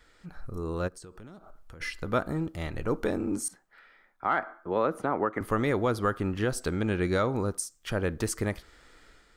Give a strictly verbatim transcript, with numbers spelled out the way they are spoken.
Let's open up. Push the button and it opens. All right, well, it's not working for me. It was working just a minute ago. Let's try to disconnect.